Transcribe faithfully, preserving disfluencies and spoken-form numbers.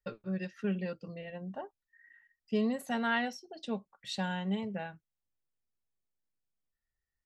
öyle fırlıyordum yerinde. Filmin senaryosu da çok şahaneydi.